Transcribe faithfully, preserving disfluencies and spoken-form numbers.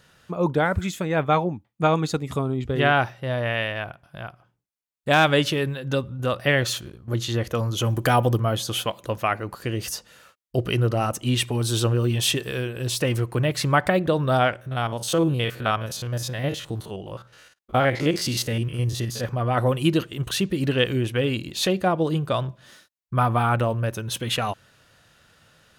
Maar ook daar precies van, ja, waarom? Waarom is dat niet gewoon een U S B? Ja, ja, ja, ja, ja. Ja, weet je, dat, dat ergens, wat je zegt, dan zo'n bekabelde muis, dat is dan vaak ook gericht op inderdaad e-sports. Dus dan wil je een, een stevige connectie. Maar kijk dan naar, naar wat Sony heeft gedaan met zijn, met zijn Edge controller. Waar een richtsysteem in zit, zeg maar, waar gewoon ieder, in principe iedere U S B-C-kabel in kan. Maar waar dan met een speciaal